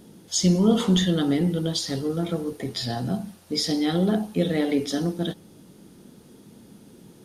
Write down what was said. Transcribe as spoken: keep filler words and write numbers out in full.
Simula el funcionament d'una cèl·lula robotitzada dissenyant-la i realitzant operacions.